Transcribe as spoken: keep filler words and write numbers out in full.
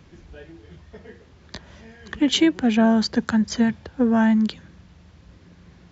включи пожалуйста концерт ваенги